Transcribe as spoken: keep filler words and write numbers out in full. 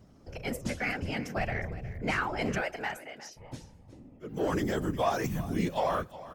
Instagram, and Twitter. Now enjoy the message. Good morning, everybody. We are